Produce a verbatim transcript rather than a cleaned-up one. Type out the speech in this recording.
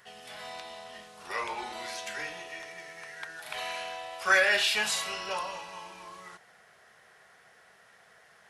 grows drear, precious Lord.